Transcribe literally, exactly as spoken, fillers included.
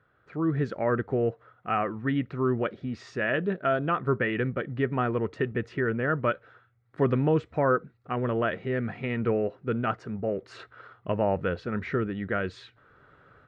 through his article, uh, read through what he said, uh, not verbatim, but give my little tidbits here and there. But for the most part, I want to let him handle the nuts and bolts of all of this. And I'm sure that you guys